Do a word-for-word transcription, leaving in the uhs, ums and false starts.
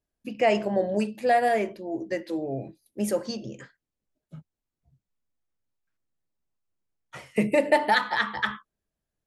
y como muy clara de tu, de tu misoginia.